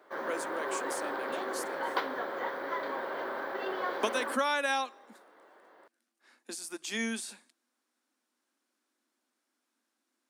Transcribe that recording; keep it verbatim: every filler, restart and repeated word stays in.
Resurrection Sunday kind of stuff. But they cried out. This is the Jews.